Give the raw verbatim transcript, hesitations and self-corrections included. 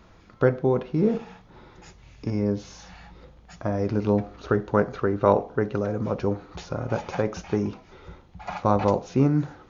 breadboard here is a little three point three volt regulator module. So that takes the five volts in